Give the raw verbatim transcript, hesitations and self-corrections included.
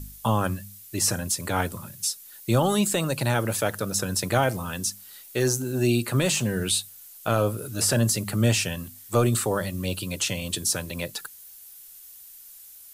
on the sentencing guidelines. The only thing that can have an effect on the sentencing guidelines is the commissioners of the Sentencing Commission voting for and making a change and sending it to